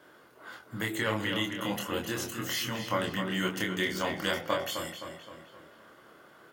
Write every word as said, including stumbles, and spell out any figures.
Baker milite contre la destruction par les bibliothèques d'exemplaires papier.